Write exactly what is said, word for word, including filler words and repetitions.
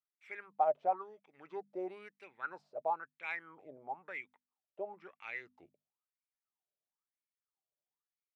film पाठशालूक मुझे तेरी ते once upon a time in Mumbai तुम जो आए थे